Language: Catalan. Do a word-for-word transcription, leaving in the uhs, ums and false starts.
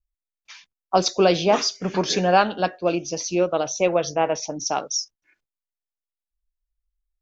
Els col·legiats proporcionaran l'actualització de les seues dades censals.